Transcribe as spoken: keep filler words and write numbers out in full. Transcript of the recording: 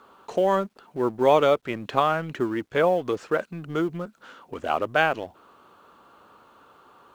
Corinth were brought up in time to repel the threatened movement without a battle.